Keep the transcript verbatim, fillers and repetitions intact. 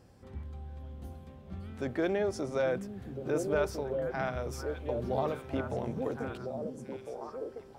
The good news is that this vessel has a lot of people on board.